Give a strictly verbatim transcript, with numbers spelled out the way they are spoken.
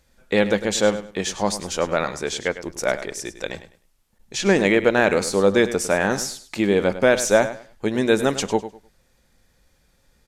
érdekesebb és hasznosabb elemzéseket tudsz elkészíteni. És lényegében erről szól a data science, kivéve persze, hogy mindez nem csak ok-